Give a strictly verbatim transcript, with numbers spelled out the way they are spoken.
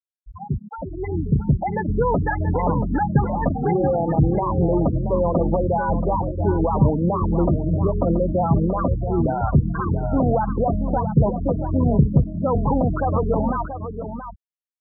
Yeah, and I'm not loose. Stay on the way that I got to. I will not lose. Yes, a nigga, I'm not true. I do. I just try to fix you. So cool, cover your mouth.